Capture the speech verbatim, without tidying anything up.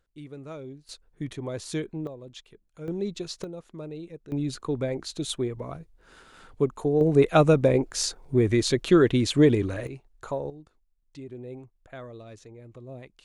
even those who to my certain knowledge kept only just enough money at the musical banks to swear by, would call the other banks, where their securities really lay, cold, deadening, paralysing, and the like.